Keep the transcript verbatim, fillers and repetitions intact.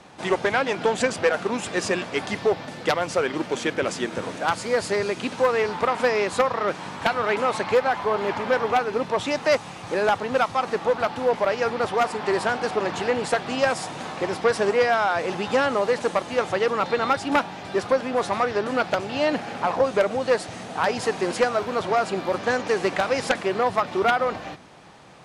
Tiro penal y entonces Veracruz es el equipo que avanza del grupo siete a la siguiente ronda. Así es, el equipo del profesor Carlos Reynoso se queda con el primer lugar del grupo siete. En la primera parte Puebla tuvo por ahí algunas jugadas interesantes con el chileno Isaac Díaz, que después sería el villano de este partido al fallar una pena máxima. Después vimos a Mario de Luna también, al Joey Bermúdez ahí sentenciando algunas jugadas importantes de cabeza que no facturaron.